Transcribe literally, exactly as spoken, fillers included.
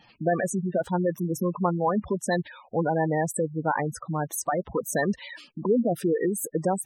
Beim S und P fünfhundert sind es null Komma neun Prozent und an der Nasdaq sogar eins Komma zwei Prozent. Grund dafür ist, dass